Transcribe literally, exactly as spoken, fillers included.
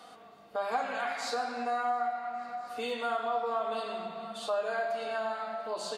فهل أحسننا فيما مضى من صلاتنا وصيامنا